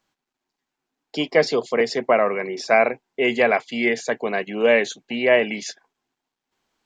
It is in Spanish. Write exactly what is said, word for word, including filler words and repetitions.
Kika se ofrece para organizar ella la fiesta con ayuda de su tía Elisa.